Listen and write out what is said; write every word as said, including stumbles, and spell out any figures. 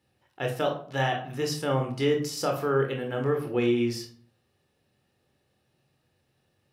I felt that this film did suffer in a number of ways